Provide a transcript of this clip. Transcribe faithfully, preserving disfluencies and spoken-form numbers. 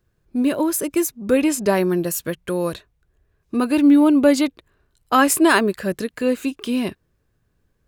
مےٚ اوس أکس بٔڑس ڈایمنڈس پیٹھ ٹور مگر میون بجٹ آسہ نہٕ امہ خٲطرٕ کٲفی کینٛہہ۔